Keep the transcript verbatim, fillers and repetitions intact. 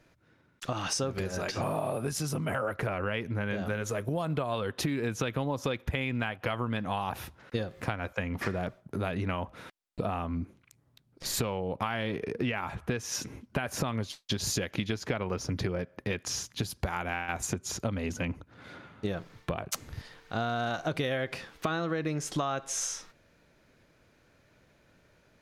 Oh, so good. It's like, oh, this is America, right? And then yeah. it, then it's like one dollar, two. It's like almost like paying that government off, yeah, kind of thing for that. That you know, um, so I yeah, this that song is just sick. You just got to listen to it. It's just badass. It's amazing. Yeah, but uh, okay, Eric. Final rating slots.